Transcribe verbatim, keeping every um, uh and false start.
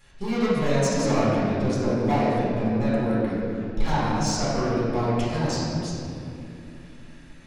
He advances his argument as though life had been a network of paths separated by chasms.